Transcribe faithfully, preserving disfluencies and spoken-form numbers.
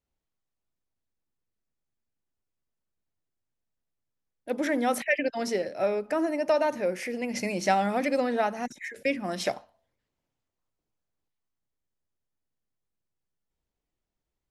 呃，不是，你要猜这个东西。呃，刚才那个倒大腿是那个行李箱，然后这个东西的话，它其实非常的小。